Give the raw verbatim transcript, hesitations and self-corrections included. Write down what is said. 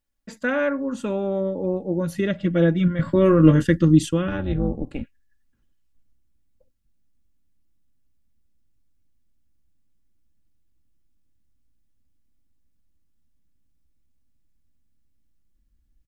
Star Wars o, o- o consideras que para ti es mejor los efectos visuales o, o qué?